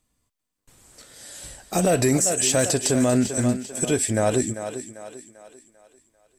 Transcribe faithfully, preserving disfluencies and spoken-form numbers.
Allerdings scheiterte man im Viertelfinale.